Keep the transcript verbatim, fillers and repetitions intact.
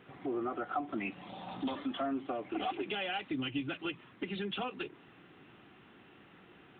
with another company, both in terms of the, the guy acting like he's not, like because in talk.